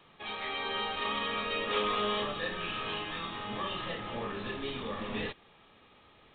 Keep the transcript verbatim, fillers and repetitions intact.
N B C News World Headquarters in New York. This